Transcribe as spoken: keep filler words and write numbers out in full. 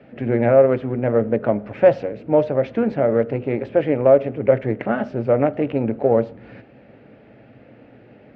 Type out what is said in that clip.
to doing that, otherwise we would never have become professors. Most of our students, however, are taking, especially in large introductory classes, are not taking the course